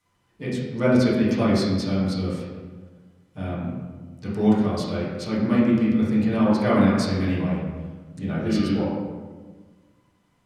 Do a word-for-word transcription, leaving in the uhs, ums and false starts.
It's relatively close in terms of um, the broadcast date. So maybe people are thinking, oh, I was going out soon anyway. You know, this is what